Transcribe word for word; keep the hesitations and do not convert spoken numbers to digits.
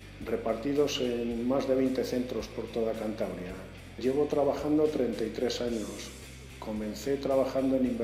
repartidos en más de veinte centros por toda Cantabria. Llevo trabajando treinta y tres años. Comencé trabajando en inversión